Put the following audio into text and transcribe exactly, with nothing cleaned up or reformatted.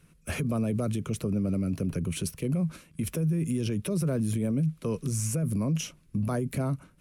chyba najbardziej kosztownym elementem tego wszystkiego i wtedy, jeżeli to zrealizujemy, to z zewnątrz bajka